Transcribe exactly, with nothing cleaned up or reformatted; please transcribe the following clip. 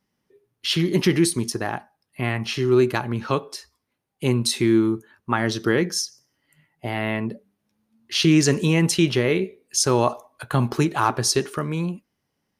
she introduced me to that, and she really got me hooked into Myers-Briggs. And she's an E N T J, so a complete opposite from me.